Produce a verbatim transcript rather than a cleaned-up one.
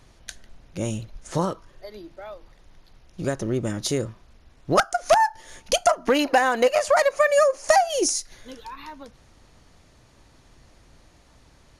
Game. Fuck. Eddie, bro. You got the rebound. Chill. What the fuck? Get the rebound, nigga. It's right in front of your face. Nigga, I have a...